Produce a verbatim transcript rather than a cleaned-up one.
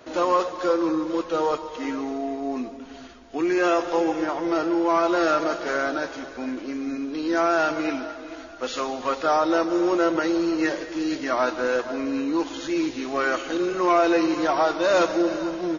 يتوكل المتوكلون قل يا قوم اعملوا على مكانتكم إني عامل فسوف تعلمون من يأتيه عذاب يخزيه ويحل عليه عذاب